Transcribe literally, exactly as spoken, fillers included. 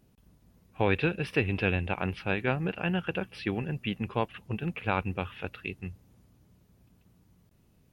Heute ist der Hinterländer Anzeiger mit einer Redaktion in Biedenkopf und in Gladenbach vertreten.